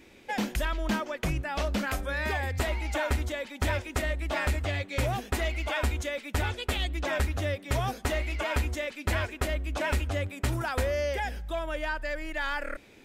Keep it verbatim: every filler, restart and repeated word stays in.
Dame una vueltita otra vez. Shake it, shake it, shake it, shake it, shake it, shake it, shake it. Shake it, shake it, shake it, shake it, shake it, shake it, shake it. Shake it, shake it, shake it, shake it, shake it, shake it, shake it. Tú la ves como ella te vira.